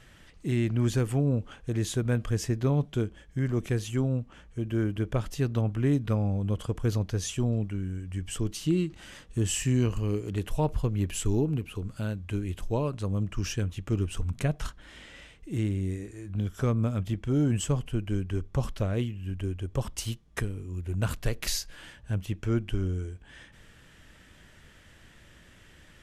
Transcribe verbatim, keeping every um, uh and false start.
Et nous avons, les semaines précédentes, eu l'occasion de, de partir d'emblée dans notre présentation du, du psautier sur les trois premiers psaumes, les psaumes un, deux et trois. Nous avons même touché un petit peu le psaume quatre. Et comme un petit peu une sorte de, de portail, de, de, de portique ou de narthex, un petit peu de...